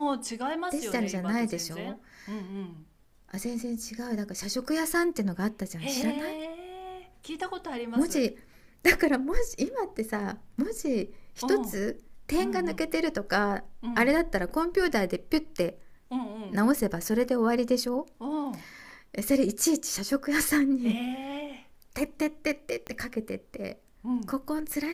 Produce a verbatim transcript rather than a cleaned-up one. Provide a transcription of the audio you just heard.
もう違いますよね。デジタルじゃないでしょ。うんうん、あ、全然違う。なんか社食屋さんってのがあったじゃん。知らない？聞いたことあります。文字だから、もし今ってさ、文字一つ点が抜けてるとか、うんうん、あれだったらコンピューターでピュッて直せばそれで終わりでしょ。うん、それいちいち社食屋さんに、えー、てってってってってかけてって、うん、ここつら